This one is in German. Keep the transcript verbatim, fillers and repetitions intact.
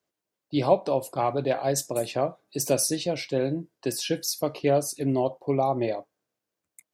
Die Hauptaufgabe der Eisbrecher ist das Sicherstellen des Schiffsverkehrs im Nordpolarmeer.